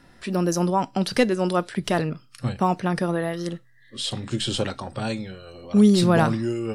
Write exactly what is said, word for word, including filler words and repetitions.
plus dans des endroits, en tout cas des endroits plus calmes, ouais. Pas en plein cœur de la ville. Sans plus que ce soit la campagne, euh, voilà, oui, voilà. Banlieue.